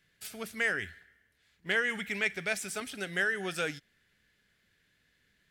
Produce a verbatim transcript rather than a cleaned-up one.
with Mary. Mary, we can make the best assumption that Mary was a